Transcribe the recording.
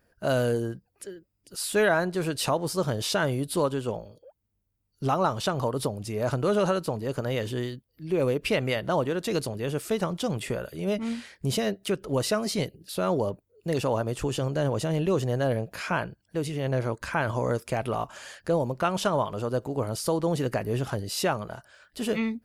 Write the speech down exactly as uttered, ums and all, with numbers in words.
呃，这虽然就是乔布斯很善于做这种朗朗上口的总结，很多时候他的总结可能也是略为片面，但我觉得这个总结是非常正确的。因为你现在就我相信，虽然我那个时候我还没出生，但是我相信六十年代的人看六七十年代的时候看 Whole Earth Catalog 跟我们刚上网的时候在 Google 上搜东西的感觉是很像的，就是